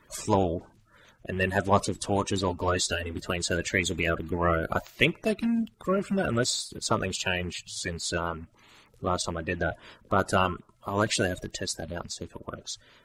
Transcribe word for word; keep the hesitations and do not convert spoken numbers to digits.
floor, and then have lots of torches or glowstone in between so the trees will be able to grow. I think they can grow from that, unless something's changed since um, last time I did that. But um, I'll actually have to test that out and see if it works.